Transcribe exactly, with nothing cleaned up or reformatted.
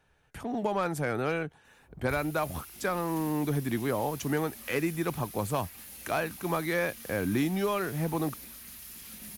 평범한 사연을 베란다 확장도 해드리고요. 조명은 엘이디로 바꿔서 깔끔하게 리뉴얼 해보는